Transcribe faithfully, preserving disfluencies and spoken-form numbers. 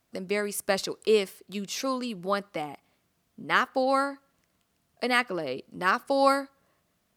and very special if you truly want that. Not for an accolade, not for